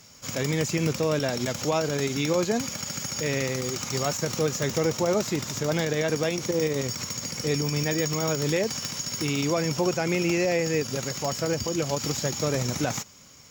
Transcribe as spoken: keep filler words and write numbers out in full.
termine siendo toda la, la cuadra de Irigoyen, eh, que va a ser todo el sector de juegos, y se van a agregar veinte eh, luminarias nuevas de L E D. Y bueno, un poco también la idea es de, de reforzar después los otros sectores en la plaza.